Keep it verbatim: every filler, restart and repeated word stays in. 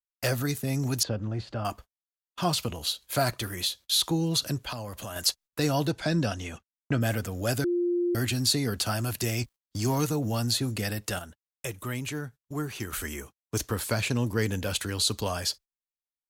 everything would suddenly stop. Hospitals, factories, schools, and power plants, they all depend on you. No matter the weather, emergency, or time of day, you're the ones who get it done. At Grainger, we're here for you with professional-grade industrial supplies.